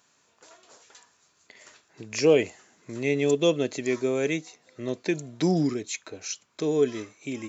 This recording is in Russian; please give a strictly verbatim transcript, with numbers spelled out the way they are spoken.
джой мне неудобно тебе говорить но ты дурочка что ли или